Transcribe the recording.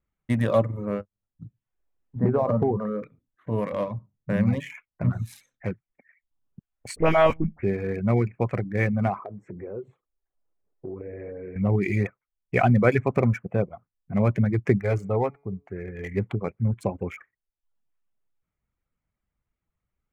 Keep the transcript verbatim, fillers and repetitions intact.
دي دي ار دي دي ار ار اربعة. اربعة، اه فاهمني. ماشي تمام. حلو. اصل انا كنت ناوي الفتره الجايه ان انا احدث الجهاز، وناوي ايه، يعني بقى لي فتره مش متابع. انا وقت ما جبت الجهاز دوت كنت جبته في ألفين وتسعتاشر.